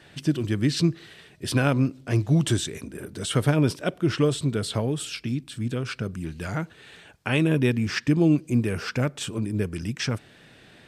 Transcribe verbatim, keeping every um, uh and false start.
Und wir wissen, es nahm ein gutes Ende. Das Verfahren ist abgeschlossen, das Haus steht wieder stabil da. Einer, der die Stimmung in der Stadt und in der Belegschaft